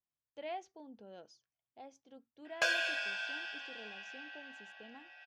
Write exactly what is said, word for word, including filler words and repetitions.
tres punto dos. La estructura de la ejecución y su relación con el sistema